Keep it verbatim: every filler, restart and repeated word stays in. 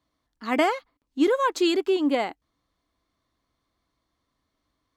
அட! இருவாட்சி இருக்கு இங்க!